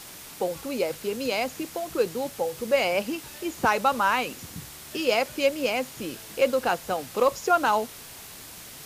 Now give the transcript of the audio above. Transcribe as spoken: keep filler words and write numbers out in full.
ponto i f m s ponto edu ponto b r e saiba mais. I F M S, Educação Profissional.